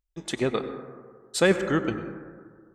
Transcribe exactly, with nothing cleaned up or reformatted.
Together. Saved grouping.